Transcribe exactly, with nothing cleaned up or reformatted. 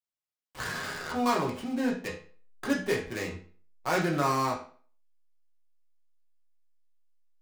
생활하기 힘들 때 그때 브레인 알겠나?